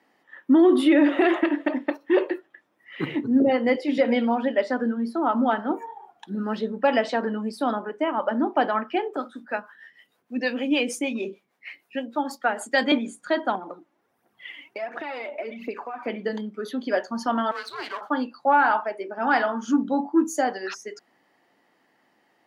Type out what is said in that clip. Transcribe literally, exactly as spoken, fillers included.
Mon Dieu! N'as-tu jamais mangé de la chair de nourrisson? Ah, moi, non. Ne mangez-vous pas de la chair de nourrisson en Angleterre? Ah, bah non, pas dans le Kent, en tout cas. Vous devriez essayer. Je ne pense pas. C'est un délice, très tendre. Et après, elle lui fait croire qu'elle lui donne une potion qui va le transformer en oiseau. Et l'enfant y croit, en fait. Et vraiment, elle en joue beaucoup de ça, de ces trucs.